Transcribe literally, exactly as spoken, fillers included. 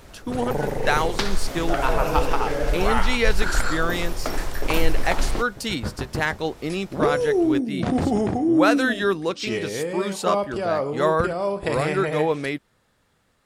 two hundred thousand skilled players. Angie has experience and expertise to tackle any project with ease. Whether you're looking to spruce up your backyard or undergo a major